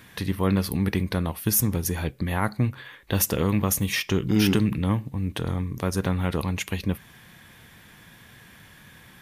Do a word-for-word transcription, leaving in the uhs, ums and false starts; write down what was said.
Die, die wollen das unbedingt dann auch wissen, weil sie halt merken, dass da irgendwas nicht sti- mhm. stimmt, ne? Und ähm, weil sie dann halt auch entsprechende